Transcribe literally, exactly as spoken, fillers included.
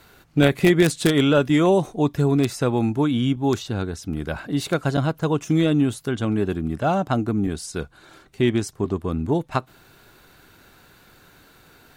네, 케이비에스 제일 라디오 오태훈의 시사본부 이 부 시작하겠습니다. 이 시각 가장 핫하고 중요한 뉴스들 정리해드립니다. 방금 뉴스 케이비에스 보도본부 박